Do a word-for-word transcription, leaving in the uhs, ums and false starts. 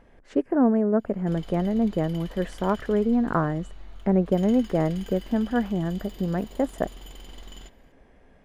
She could only look at him again and again with her soft, radiant eyes, and again and again give him her hand that he might kiss it.